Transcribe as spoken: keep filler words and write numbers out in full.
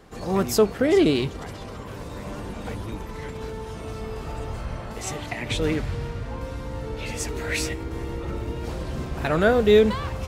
Oh, it's so pretty. Is it actually a... It is a person. I don't know, dude.